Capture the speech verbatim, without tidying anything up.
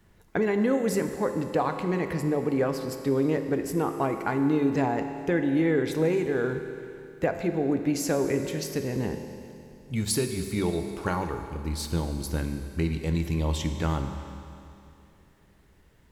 I mean, I knew it was important to document it because nobody else was doing it, but it's not like I knew that thirty years later that people would be so interested in it. You've said you feel prouder of these films than maybe anything else you've done.